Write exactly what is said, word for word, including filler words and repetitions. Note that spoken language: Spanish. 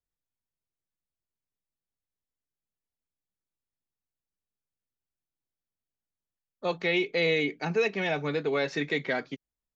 Ok, eh, antes de que me la cuente, te voy a decir que, que aquí